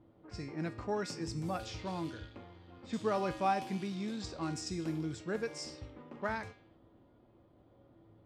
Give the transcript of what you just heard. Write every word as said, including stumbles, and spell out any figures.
See, and of course is much stronger. Super Alloy five can be used on sealing loose rivets, crack,